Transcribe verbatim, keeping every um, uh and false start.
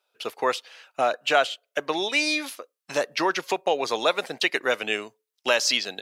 Of course, uh, Josh, I believe that Georgia football was eleventh in ticket revenue last season.